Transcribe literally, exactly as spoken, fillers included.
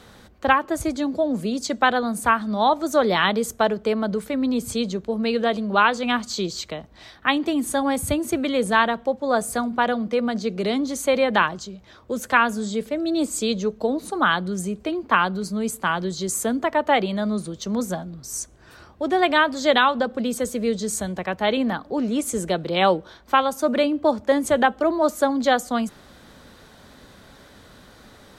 Trata-se de um convite para lançar novos olhares para o tema do feminicídio por meio da linguagem artística. A intenção é sensibilizar a população para um tema de grande seriedade: os casos de feminicídio consumados e tentados no estado de Santa Catarina nos últimos anos. O delegado-geral da Polícia Civil de Santa Catarina, Ulisses Gabriel, fala sobre a importância da promoção de ações